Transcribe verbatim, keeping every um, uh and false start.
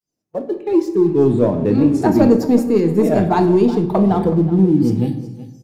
But the case still goes on. There needs That's to be... what the twist is. This yeah. evaluation coming out of the blues. Mm-hmm.